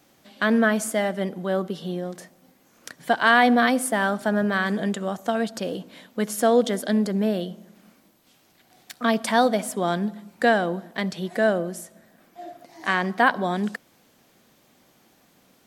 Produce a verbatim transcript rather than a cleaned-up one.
and my servant will be healed. For I myself am a man under authority, with soldiers under me. I tell this one, go, and he goes, and that one